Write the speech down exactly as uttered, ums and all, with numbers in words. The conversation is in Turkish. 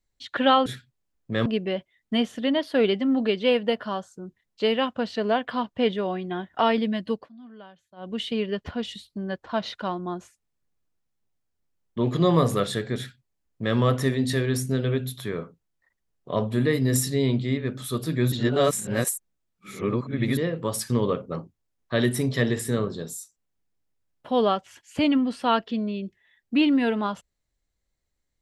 Kral Mem gibi. Nesrine söyledim bu gece evde kalsın. Cerrahpaşalar kahpece oynar. Aileme dokunurlarsa bu şehirde taş üstünde taş kalmaz. Dokunamazlar Şakır. Memati evin çevresinde nöbet tutuyor. Abdüley, Nesrin yengeyi ve pusatı gözüyle as. Şuruk bir güce baskına odaklan. Halit'in kellesini alacağız. Polat, senin bu sakinliğin. Bilmiyorum aslında.